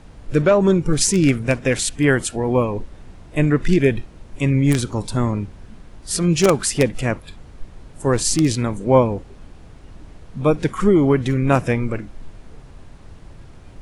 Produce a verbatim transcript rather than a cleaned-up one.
The bellman perceived that their spirits were low, and repeated, in musical tone, some jokes he had kept for a season of woe. But the crew would do nothing but